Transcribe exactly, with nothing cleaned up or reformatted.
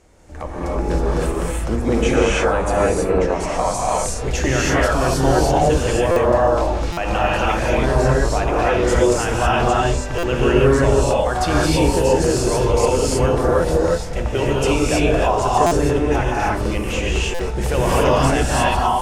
We've made sure time and trust us. We treat our customers more as if they were by not having pointers, providing real-time timelines, delivering results. Our team's focus is to grow the workforce and build a team that will positively impact the industry. We feel one hundred percent